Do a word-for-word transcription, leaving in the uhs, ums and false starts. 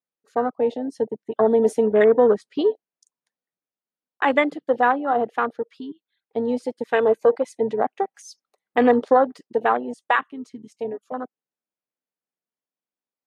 form equation so that the only missing variable was p. I then took the value I had found for p and used it to find my focus and directrix, and then plugged the values back into the standard form